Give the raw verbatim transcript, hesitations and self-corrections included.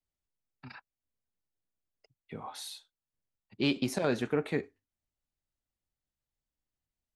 Dios. Y, y sabes, yo creo que